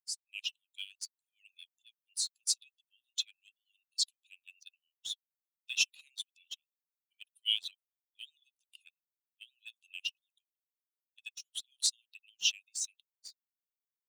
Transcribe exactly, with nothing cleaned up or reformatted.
National guides accordingly at once considered the volunteer noblemen as companions in arms. They shook hands with each other, amid cries of "Long live the king! Long live the National Guard!" But the troops outside did not share these sentiments.